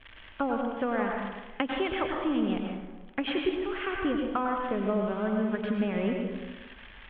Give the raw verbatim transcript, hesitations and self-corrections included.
Oh, Zora, I can't help seeing it. I should be so happy if Arthur Lovell and you were to marry.